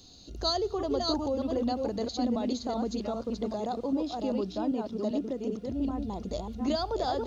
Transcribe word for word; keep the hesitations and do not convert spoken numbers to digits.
ಕಾಲಿಕೋಡ ಮತ್ತು ಕೋಲುಗಳನ್ನು ಪ್ರದರ್ಶನ ಮಾಡಿ ಸಾಮಾಜಿಕ ಹೋರಾಟಗಾರ ಉಮೇಶ್ ಕೆ ಮುದ್ರಾಳ್ ನೇತೃತ್ವದಲ್ಲಿ ಪ್ರತಿಭಟನೆ ಮಾಡಲಾಗಿದೆ. ಗ್ರಾಮದ